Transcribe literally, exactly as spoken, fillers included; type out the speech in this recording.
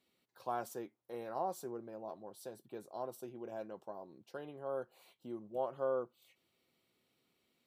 classic, and honestly would have made a lot more sense, because honestly he would have had no problem training her. He would want her